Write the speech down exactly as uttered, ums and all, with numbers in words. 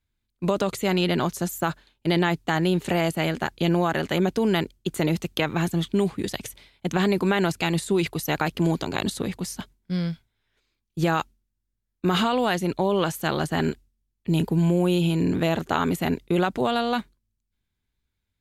botoksia niiden otsassa ja ne näyttää niin freeseiltä ja nuorilta. Ja mä tunnen itseni yhtäkkiä vähän semmoiseksi nuhjuseksi. Että vähän niin kuin mä en olisi käynyt suihkussa ja kaikki muut on käynyt suihkussa. Mm. Ja mä haluaisin olla sellaisen niin kuin muihin vertaamisen yläpuolella.